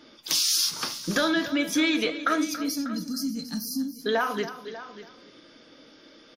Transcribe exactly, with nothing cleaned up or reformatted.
Dans notre métier, il est indispensable de posséder à fond l'art des